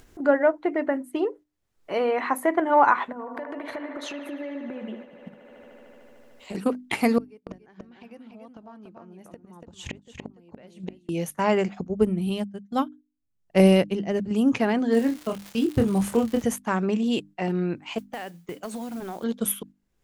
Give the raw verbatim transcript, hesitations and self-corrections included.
جربت ببنسين. آه، حسيت ان هو احلى، هو بجد بيخلي بشرتي زي البيبي. حلو حلو جدا. اهم حاجه ان هو طبعا يبقى مناسب مع بشرتك وما يبقاش بيساعد الحبوب ان هي تطلع. آه الادابلين كمان غير الترطيب المفروض بتستعملي آم، حته قد اصغر من عقله الصباع.